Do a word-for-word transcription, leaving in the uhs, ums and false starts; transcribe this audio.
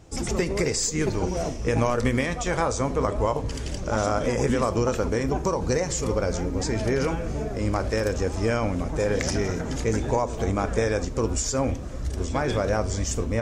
que tem crescido enormemente, razão pela qual uh, é reveladora também do progresso do Brasil. Vocês vejam, em matéria de avião, em matéria de helicóptero, em matéria de produção dos mais variados instrumentos,